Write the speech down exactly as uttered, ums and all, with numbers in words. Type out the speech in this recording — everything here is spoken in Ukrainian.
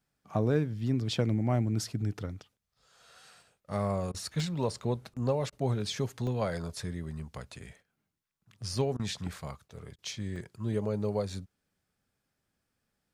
Але він, звичайно, ми маємо несхідний тренд. А, скажіть, будь ласка, от на ваш погляд, що впливає на цей рівень емпатії? Зовнішні фактори? Чи, ну, я маю на увазі